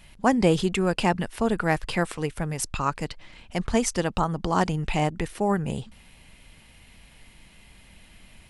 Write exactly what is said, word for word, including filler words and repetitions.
One day he drew a cabinet photograph carefully from his pocket and placed it upon the blotting pad before me.